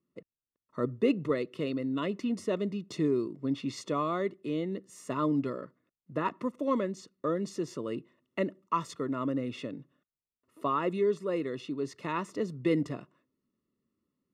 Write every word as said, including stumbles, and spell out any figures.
Her big break came in nineteen seventy-two when she starred in Sounder. That performance earned Cicely an Oscar nomination. Five years later, she was cast as Binta